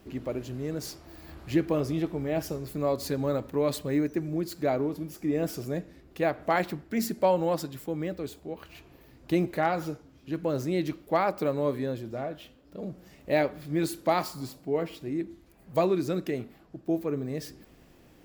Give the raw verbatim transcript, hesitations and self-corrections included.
aqui para de Minas. O Gepanzinho já começa no final de semana próximo, aí vai ter muitos garotos, muitas crianças, né? Que é a parte principal nossa de fomento ao esporte, que é em casa. O Gepanzinho é de quatro a nove anos de idade, então é os primeiros passos do esporte, aí, valorizando quem? O povo paraminense.